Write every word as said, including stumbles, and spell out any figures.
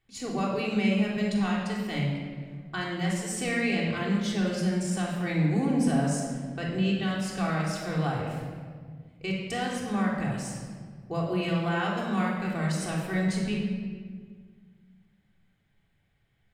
To what we may have been taught to think, unnecessary and unchosen suffering wounds us, but need not scar us for life. It does mark us. What we allow the mark of our suffering to be